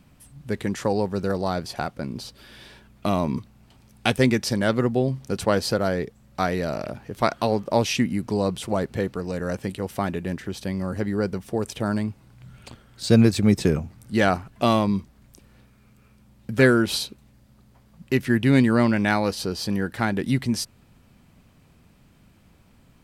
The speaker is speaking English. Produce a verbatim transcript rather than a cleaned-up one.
the control over their lives happens. Um, I think it's inevitable. That's why I said I, I, uh, if I, I'll, I'll shoot you Glub's white paper later. I think you'll find it interesting. Or have you read The Fourth Turning? Send it to me too. Yeah. Um, there's, if you're doing your own analysis and you're kind of, you can